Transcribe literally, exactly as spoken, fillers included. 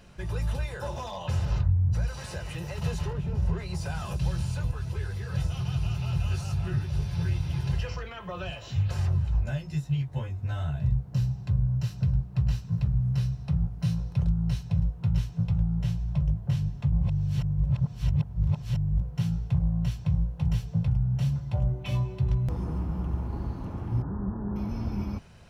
Clear. Oh. Better reception and distortion-free sound for super clear hearing. The spirit of radio. Just remember this. ninety-three point nine.